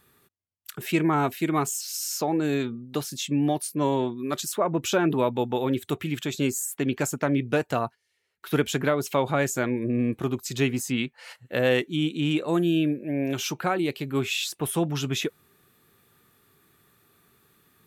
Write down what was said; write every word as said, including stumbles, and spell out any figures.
Firma, firma Sony dosyć mocno, znaczy słabo przędła, bo, bo oni wtopili wcześniej z tymi kasetami beta, które przegrały z V H S-em produkcji J V C i, i oni szukali jakiegoś sposobu, żeby się